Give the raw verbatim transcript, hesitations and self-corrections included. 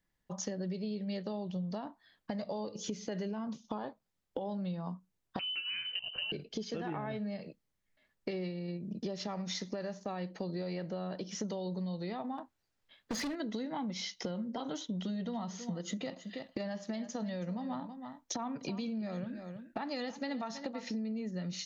altı ya da biri yirmi yedi olduğunda hani o hissedilen fark olmuyor. Kişi de Tabii yani. aynı e, yaşanmışlıklara sahip oluyor ya da ikisi dolgun oluyor ama bu filmi duymamıştım. Daha doğrusu duydum aslında. Çünkü yönetmeni tanıyorum ama tam bilmiyorum. Ben yönetmenin başka bir filmini izlemiştim.